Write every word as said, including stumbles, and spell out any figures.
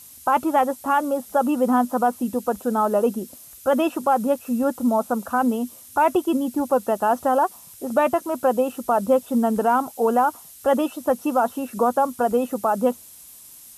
Party Rajasthan में सभी विधानसभा सीटों पर चुनाव लड़ेगी। प्रदेश उपाध्यक्ष यूथ मौसम खान ने पार्टी की नीतियों पर प्रकाश डाला। इस बैठक में प्रदेश उपाध्यक्ष नंदराम ओला, प्रदेश सचिव आशीष गौतम, प्रदेश उपाध्यक्ष